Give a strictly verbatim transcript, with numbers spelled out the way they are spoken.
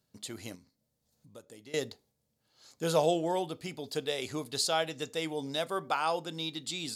to him. But they did. There's a whole world of people today who have decided that they will never bow the knee to Jesus